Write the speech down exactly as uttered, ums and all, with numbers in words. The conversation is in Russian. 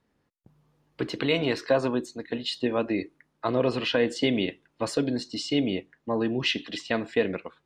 Потепление сказывается на количестве воды; оно разрушает семьи, в особенности семьи малоимущих крестьян-фермеров.